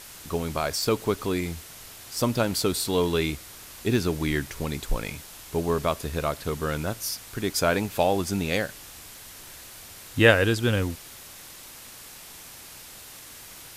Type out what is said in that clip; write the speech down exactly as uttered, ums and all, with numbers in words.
going by so quickly, sometimes so slowly. It is a weird twenty twenty, but we're about to hit October, and that's pretty exciting. Fall is in the air. Yeah, it has been a